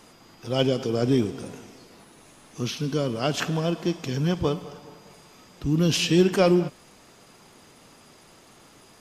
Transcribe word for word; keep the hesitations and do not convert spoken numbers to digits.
राजा तो राजा ही होता है। उसने कहा राजकुमार के कहने पर तूने शेर का रूप